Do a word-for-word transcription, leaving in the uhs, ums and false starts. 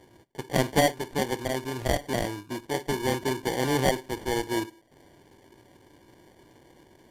To contact the COVID nineteen hotline before presenting to any health facility.